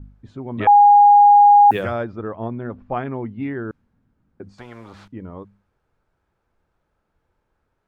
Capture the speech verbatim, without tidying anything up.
some yeah. yeah. guys that are on their final year. It seems, you know,